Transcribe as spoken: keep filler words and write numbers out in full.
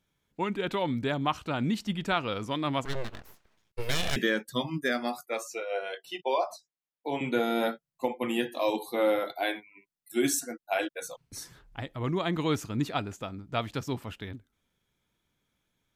Und der Tom, der macht da nicht die Gitarre, sondern was anderes. Nee, der Tom, der macht das äh, Keyboard und äh, komponiert auch äh, einen größeren Teil der Songs. Aber nur einen größeren, nicht alles dann. Darf ich das so verstehen?